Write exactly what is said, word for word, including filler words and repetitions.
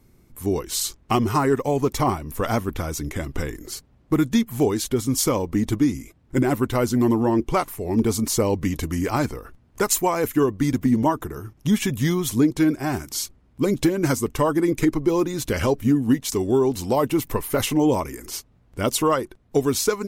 Voice. I'm hired all the time for advertising campaigns. But a deep voice doesn't sell B two B. And advertising on the wrong platform doesn't sell B two B either. That's why if you're a B two B marketer, you should use LinkedIn Ads. LinkedIn has the targeting capabilities to help you reach the world's largest professional audience. That's right. Over seventy